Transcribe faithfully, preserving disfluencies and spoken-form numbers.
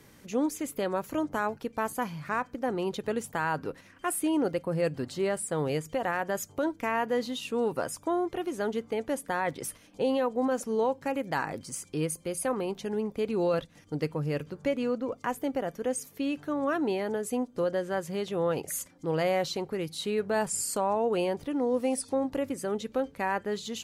de um sistema frontal que passa rapidamente pelo estado. Assim, no decorrer do dia, são esperadas pancadas de chuvas, com previsão de tempestades em algumas localidades, especialmente no interior. No decorrer do período, as temperaturas ficam amenas em todas as regiões. No leste, em Curitiba, sol entre nuvens, com previsão de pancadas de